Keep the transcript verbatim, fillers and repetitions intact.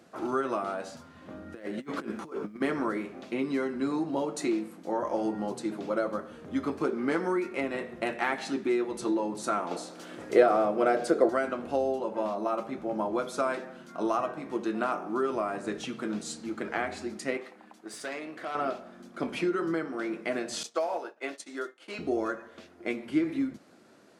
realize that you can put memory in your new motif or old motif or whatever. You can put memory in it and actually be able to load sounds. Uh, when I took a random poll of uh, a lot of people on my website, a lot of people did not realize that you can you can actually take the same kind of computer memory and install it into your keyboard and give you